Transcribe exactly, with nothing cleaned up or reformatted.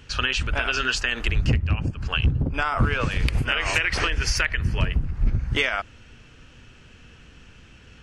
explanation, but that yeah. doesn't understand getting kicked off the plane. Not really. No. That, that explains the second flight. Yeah.